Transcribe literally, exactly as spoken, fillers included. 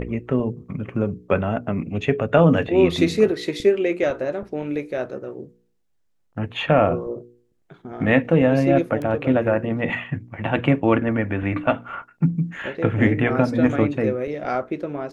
ये तो मतलब बना मुझे पता होना वो चाहिए थी ये शिशिर तो। शिशिर लेके आता है ना, फोन लेके आता था वो। अच्छा। तो मैं हाँ, तो तो यार उसी यार के फोन पे पटाखे बनाई लगाने थी। में पटाखे फोड़ने में बिजी था। अरे तो भाई वीडियो का मैंने सोचा मास्टरमाइंड थे ही। भाई, आप ही तो